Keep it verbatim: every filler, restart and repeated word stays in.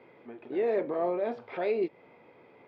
Making yeah, bro, that's crazy.